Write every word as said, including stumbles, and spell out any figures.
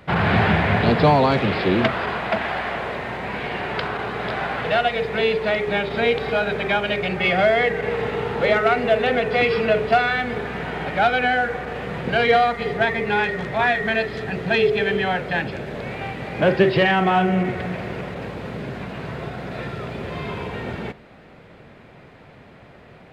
That's all I can see. Delegates, please take their seats so that the governor can be heard. We are under limitation of time. The governor of New York is recognized for five minutes, and please give him your attention. Mister Chairman,